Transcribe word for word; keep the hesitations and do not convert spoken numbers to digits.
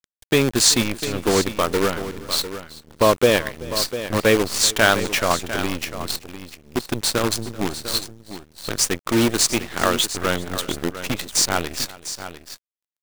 being deceived and avoided by the Romans, barbarians, not able to stand the charge of the legions, hid themselves in the woods, whence they grievously harassed the Romans with repeated sallies.